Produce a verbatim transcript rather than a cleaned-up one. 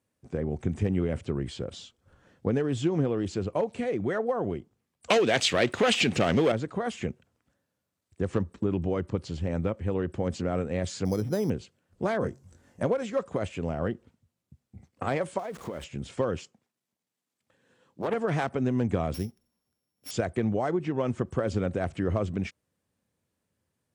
They will continue after recess. When they resume, Hillary says, okay, where were we? Oh, that's right, question time. Who has a question? Different little boy puts his hand up. Hillary points him out and asks him what his name is. Larry. And what is your question, Larry? I have five questions. First, whatever happened in Benghazi? Second, why would you run for president after your husband...